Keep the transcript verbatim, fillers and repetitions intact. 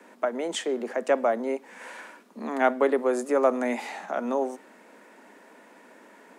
поменьше, или хотя бы они были бы сделаны, ну,